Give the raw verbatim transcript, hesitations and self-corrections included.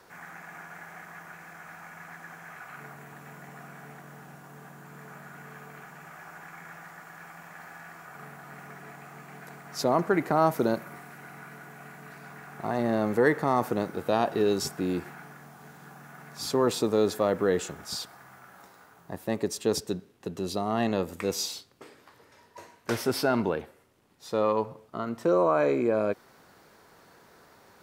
So I'm pretty confident, I am very confident that that is the source of those vibrations. I think it's just the, the design of this, this assembly. So until I uh,